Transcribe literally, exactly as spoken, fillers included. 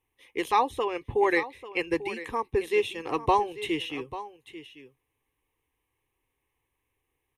It's also important it's also in the important decomposition, in the decomposition of bone tissue. Of bone tissue.